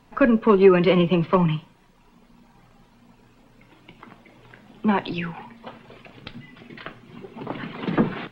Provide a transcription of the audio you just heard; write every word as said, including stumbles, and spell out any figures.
Couldn't pull you into anything phony. Not you.